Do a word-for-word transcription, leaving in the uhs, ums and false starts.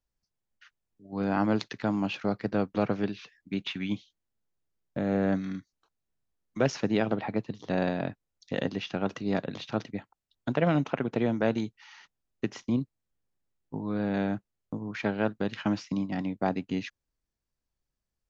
وعملت كام مشروع كده بلارافيل بي اتش بي. أم، بس فدي اغلب الحاجات اللي, اللي اشتغلت فيها اللي اشتغلت بيها. انا تقريبا متخرج تقريبا بقالي ست سنين، و... وشغال بقالي خمس سنين يعني بعد الجيش.